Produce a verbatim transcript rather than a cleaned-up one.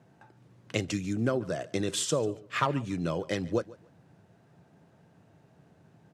And do you know that? And if so, how do you know, and what